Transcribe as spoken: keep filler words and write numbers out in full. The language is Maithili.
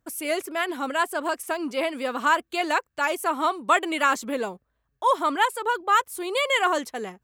सेल्समैन हमरा सभक सङ्ग जेहन व्यवहार केलक ताहिसँ हम बड्ड निराश भेलहुँ। ओ हमरा सभक बात सुनिए नहि रहल छलय।